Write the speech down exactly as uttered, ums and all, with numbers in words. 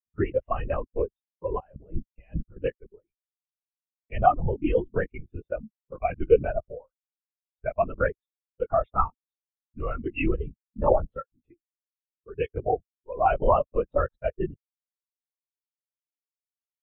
predefined outputs reliably and predictably. An automobile's braking system provides a good metaphor. Step on the brakes, the car stops. No ambiguity, no uncertainty. Predictable, reliable outputs are expected.